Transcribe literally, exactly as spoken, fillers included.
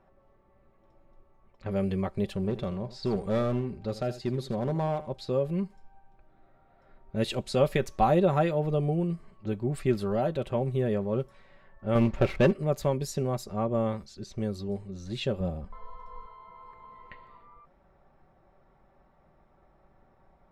Ja, wir haben den Magnetometer noch. So, ähm, das heißt, hier müssen wir auch nochmal observen. Ich observe jetzt beide. High over the moon. The goo feels right at home here. Jawohl. Ähm, verschwenden wir zwar ein bisschen was, aber es ist mir so sicherer.